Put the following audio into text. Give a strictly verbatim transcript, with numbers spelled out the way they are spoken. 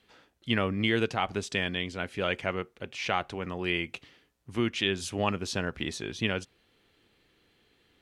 you know, near the top of the standings, and I feel like have a, a shot to win the league, Vooch is one of the centerpieces. You know,